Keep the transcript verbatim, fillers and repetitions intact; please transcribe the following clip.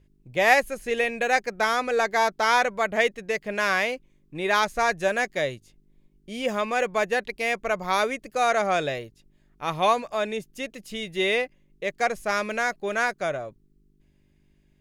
Gas सिलेंडरक दाम लगातार बढ़ैत देखनाइ निराशाजनक अछि। ई हमर बजटकेँ प्रभावित कऽ रहल अछि, आ हम अनिश्चित छी जे एकर सामना कोना करब।